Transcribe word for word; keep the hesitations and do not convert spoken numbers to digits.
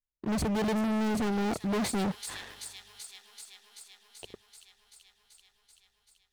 masih dilindungi sama bosnya.